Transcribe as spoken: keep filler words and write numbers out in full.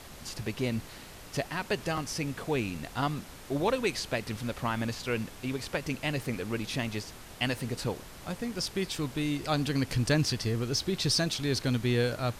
to begin, to ABBA Dancing Queen. Um, what are we expecting from the Prime Minister, and are you expecting anything that really changes anything at all? I think the speech will be, I'm going to condense it here, but the speech essentially is going to be a, a